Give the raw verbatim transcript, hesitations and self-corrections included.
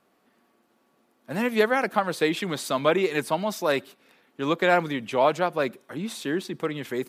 And then have you ever had a conversation with somebody and it's almost like you're looking at them with your jaw dropped like, are you seriously putting your faith